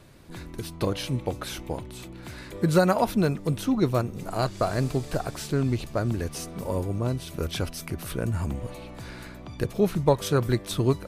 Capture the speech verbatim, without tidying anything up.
des deutschen Boxsports. Mit seiner offenen und zugewandten Art beeindruckte Axel mich beim letzten Euromainz Wirtschaftsgipfel in Hamburg. Der Profiboxer blickt zurück